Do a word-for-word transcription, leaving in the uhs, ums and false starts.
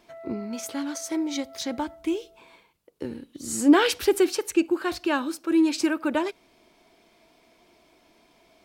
Myslela jsem, že třeba ty znáš přece všecky kuchařky a hospodyně široko daleko.